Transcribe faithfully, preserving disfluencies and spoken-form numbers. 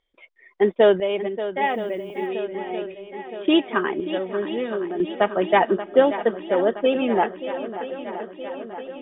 And so they've and so instead so been doing so like tea times over Zoom and stuff like that, and still facilitating that.